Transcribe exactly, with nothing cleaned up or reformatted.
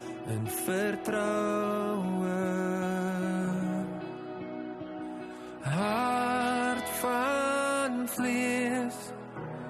in vertroue. Hart van vlees